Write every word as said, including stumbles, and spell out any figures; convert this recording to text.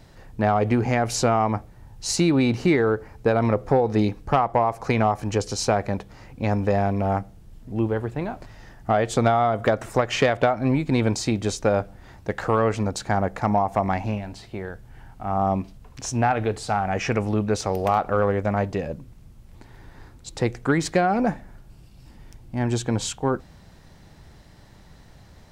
Now I do have some seaweed here that I'm going to pull the prop off, clean off in just a second, and then uh, lube everything up. All right, so now I've got the flex shaft out, and you can even see just the, the corrosion that's kind of come off on my hands here. Um, it's not a good sign. I should have lubed this a lot earlier than I did. Let's take the grease gun, and I'm just going to squirt